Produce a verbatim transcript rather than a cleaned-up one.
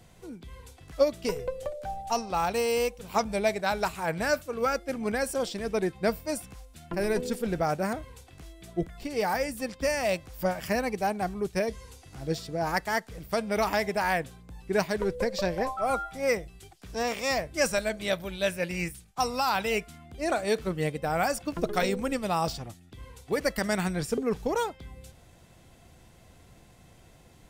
اوكي الله عليك. الحمد لله يا جدعان لحقناه في الوقت المناسب عشان يقدر يتنفس. خلينا نشوف اللي بعدها. اوكي عايز التاج، فخلينا يا جدعان نعمل له تاج. معلش بقى عك عك الفن راح يا جدعان كده. حلو التاج شغال. اوكي شغال. يا سلام يا ابو اللذيذ الله عليك. ايه رايكم يا جدعان؟ عايزكم تقيموني من عشرة. وده كمان هنرسم له الكرة.